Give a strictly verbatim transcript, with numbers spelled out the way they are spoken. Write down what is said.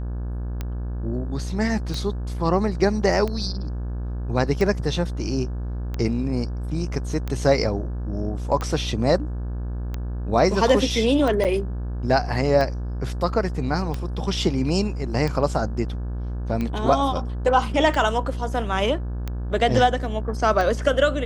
وسمعت صوت فرامل جامدة قوي. وبعد كده اكتشفت ايه؟ ان في كانت ست سايقة و- وفي اقصى الشمال وعايزة وحدفت تخش. يمين ولا ايه؟ لا، هي افتكرت انها المفروض تخش اليمين اللي هي خلاص عدته، فقامت اه واقفة. طب احكي لك على موقف حصل معايا بجد بقى، ده كان موقف صعب قوي بس كان راجل